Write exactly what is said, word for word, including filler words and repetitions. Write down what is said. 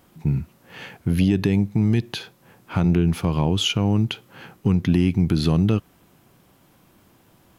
Wir denken mit, handeln vorausschauend und legen besondere